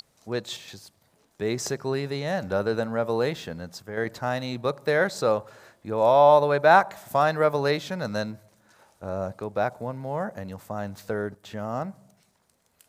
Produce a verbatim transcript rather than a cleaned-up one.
which is basically the end, other than Revelation. It's a very tiny book there, so you go all the way back, find Revelation, and then uh, go back one more, and you'll find Third John.